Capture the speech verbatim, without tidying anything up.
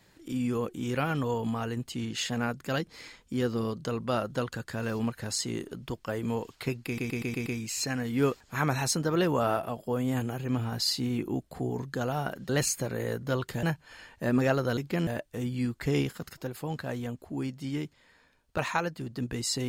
iyo Iiraan oo maalintii shanaad galay iyadoo dalba dalka kale uu markaasi duqaymo ka geysanayo. Maxamed Xasan Dable waa aqoon-yahan arrimahaasi u kuurgala Leicester ee dalkana magaalada Legan U K. khadka telefoonka ayaan ku weydiiyey bal xaaladii u dambeysay